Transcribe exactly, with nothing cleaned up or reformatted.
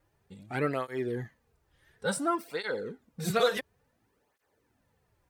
I don't know either. That's not fair. It's not,